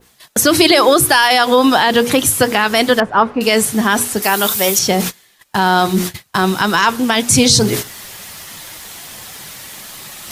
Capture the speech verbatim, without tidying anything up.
So viele Ostereier rum, äh, du kriegst sogar, wenn du das aufgegessen hast, sogar noch welche ähm, ähm, am Abendmahltisch. Und